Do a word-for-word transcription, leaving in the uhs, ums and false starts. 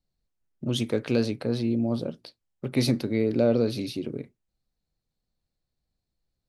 música clásica, sí, Mozart, porque siento que la verdad sí sirve.